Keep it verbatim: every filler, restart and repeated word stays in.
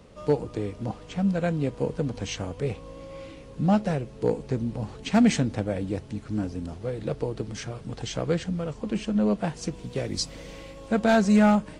بعد محکم دارن یه بعد متشابه. ما در بعد محکمشون تبعیت میکنیم از اینا و الا بعد متشابهشون برای خودشونه و بحث دیگری است. و بعضیا